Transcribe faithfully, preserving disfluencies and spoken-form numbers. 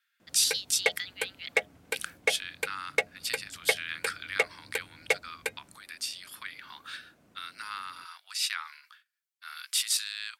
奇迹跟渊源。是，那很谢谢主持人可亮哈，给我们这个宝贵的机会哈。呃，那我想，呃，其实